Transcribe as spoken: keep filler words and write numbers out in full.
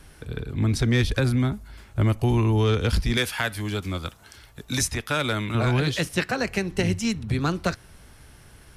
ما نسميهاش ازمه، اما نقولوا اختلاف حاد في وجهه نظر. الاستقاله من الاستقاله كان تهديد بمنطق